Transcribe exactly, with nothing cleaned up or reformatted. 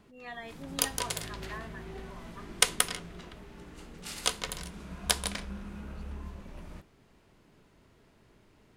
มีอะไรที่นี่พอจะทำได้ไหมบอกนะ